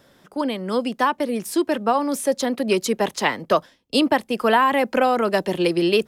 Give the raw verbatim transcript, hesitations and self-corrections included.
Alcune novità per il super bonus cento dieci per cento, in particolare proroga per le villette